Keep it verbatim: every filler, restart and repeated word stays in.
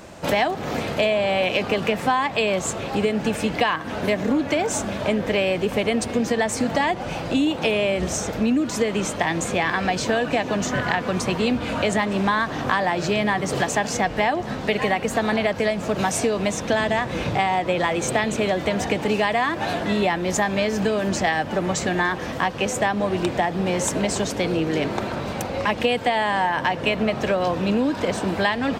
Veu? Eh, que el que fa és identificar les rutes entre diferents punts de la ciutat i eh, els minuts de distància. Amb això el que aconseguim és animar a la gent a desplaçar-se a peu, perquè d'aquesta manera té la informació més clara eh, de la distància i del temps que trigarà i, a més a més, doncs, eh, promocionar aquesta mobilitat més, més sostenible. Aquest, eh, aquest metro minut és un plànol